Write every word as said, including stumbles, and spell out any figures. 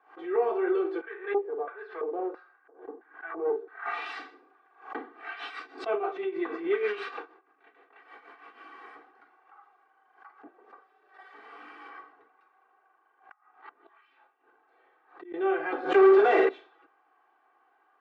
You rather it looked a bit neater like this one does, and was so much easier to use. Do you know how to joint an edge?